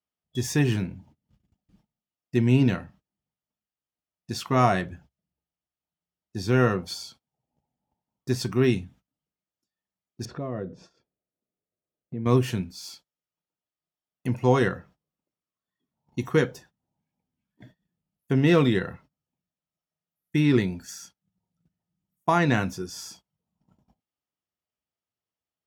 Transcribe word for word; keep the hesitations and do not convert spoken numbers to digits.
decision, demeanor, describe, deserves, disagree, discards, emotions, employer, equipped, familiar, feelings, finances,